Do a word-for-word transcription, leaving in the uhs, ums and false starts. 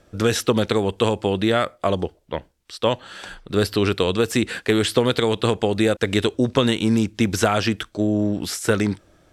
dvesto metrov od toho pódia, alebo no, sto, dvesto už je to od veci. Keď už sto metrov od toho pódia, tak je to úplne iný typ zážitku s celým